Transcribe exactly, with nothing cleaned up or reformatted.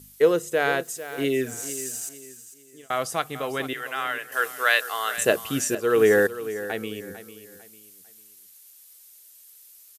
Illistadt is, is, you know, I was talking about Wendy Renard and her threat on set pieces earlier. I mean,